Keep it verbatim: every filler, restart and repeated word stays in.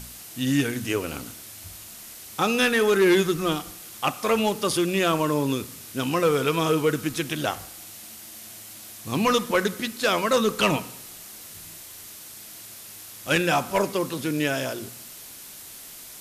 ഈ എഴുതിയവനാണ്. അങ്ങനെ ഒരു എഴുതുന്ന അത്ര മൂത്ത സുന്നിയാവണമെന്ന് നമ്മളെ ഉലമാവ് പഠിപ്പിച്ചിട്ടില്ല. നമ്മൾ പഠിപ്പിച്ച് അവിടെ നിൽക്കണം. അതിൻ്റെ അപ്പുറത്തോട്ട് സുന്നിയായാൽ